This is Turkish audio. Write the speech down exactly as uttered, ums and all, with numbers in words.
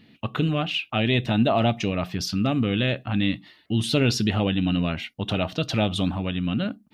akın var. Ayrıyeten de Arap coğrafyasından böyle hani uluslararası bir havalimanı var o tarafta, Trabzon Havalimanı.